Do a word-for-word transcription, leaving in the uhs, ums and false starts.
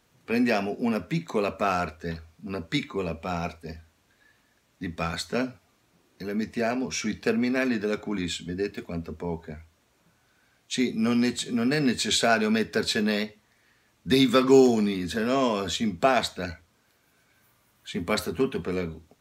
prendiamo una piccola parte, una piccola parte di pasta e la mettiamo sui terminali della coulisse. Vedete quanta poca? Sì, non è, non è necessario mettercene dei vagoni, se no si impasta, si impasta tutto per la